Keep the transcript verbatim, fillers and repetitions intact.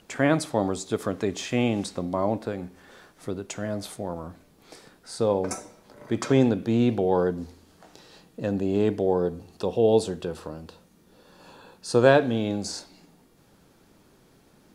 transformer is different. They changed the mounting for the transformer. So between the B board and the A board, the holes are different. So that means